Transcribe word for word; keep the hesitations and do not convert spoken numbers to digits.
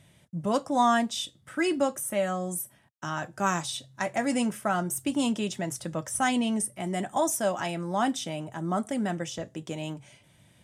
book launch, pre-book sales, uh, gosh, I, everything from speaking engagements to book signings. And then also I am launching a monthly membership beginning